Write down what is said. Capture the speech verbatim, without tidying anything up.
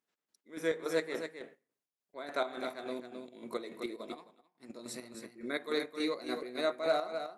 O sea, o sea que, o sea que Juan estaba manejando un, un colectivo, ¿no? Entonces, en el primer colectivo, en la primera parada,